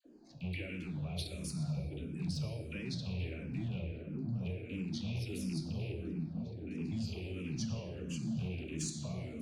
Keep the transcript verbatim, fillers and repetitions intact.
Get ourselves an insult based on the idea that when Jesus is Lord, that He's the one in charge, and that He's spot.